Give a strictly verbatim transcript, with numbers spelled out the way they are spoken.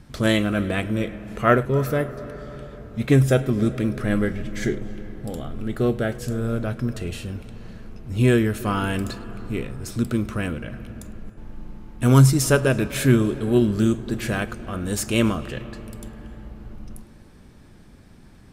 playing on a magnet particle effect, you can set the looping parameter to true. Hold on, let me go back to the documentation. Here you'll find here this looping parameter. And once you set that to true, it will loop the track on this game object.